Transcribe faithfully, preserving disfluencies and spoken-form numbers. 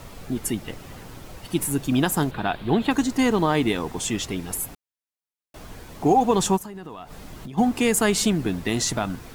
について、引き続き皆さんからよんひゃくじ程度のアイデアを募集しています。ご応募の詳細などは日本経済新聞電子版